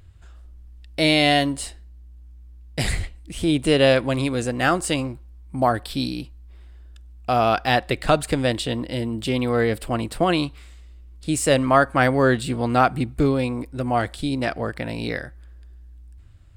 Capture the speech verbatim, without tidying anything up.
And he did a, when he was announcing Marquee uh, at the Cubs convention in January of twenty twenty, he said, "Mark my words, you will not be booing the Marquee Network in a year."